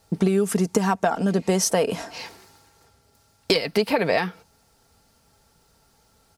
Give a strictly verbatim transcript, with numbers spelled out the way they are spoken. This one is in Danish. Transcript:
blive, fordi det har børnene det bedste af? Ja, det kan det være.